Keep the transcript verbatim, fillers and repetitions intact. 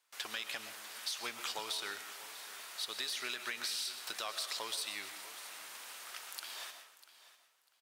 to make him swim closer. So this really brings the ducks close to you.